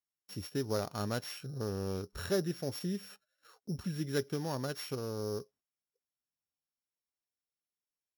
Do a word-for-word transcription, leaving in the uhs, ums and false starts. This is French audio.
Si c'est, voilà, un match, heu, très défensif ou plus exactement un match, heu